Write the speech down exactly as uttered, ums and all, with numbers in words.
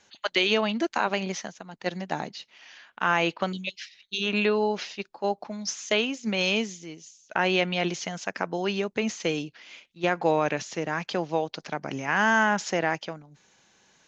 Mudei, eu ainda estava em licença maternidade. Aí, quando meu filho ficou com seis meses, aí a minha licença acabou e eu pensei, e agora, será que eu volto a trabalhar? Será que eu não